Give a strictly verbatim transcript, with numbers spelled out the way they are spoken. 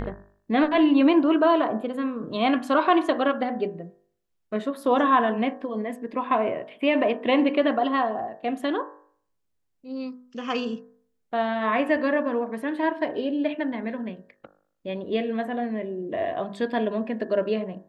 ده. انما اليومين دول بقى لا، انت لازم يعني، انا بصراحه نفسي اجرب دهب جدا. بشوف صورها على النت والناس بتروحها، تحسيها بقت ترند كده بقالها كام سنه. امم ده حقيقي. فعايزه اجرب اروح، بس انا مش عارفه ايه اللي احنا بنعمله هناك. يعني ايه ال- مثلا الانشطه اللي ممكن تجربيها هناك؟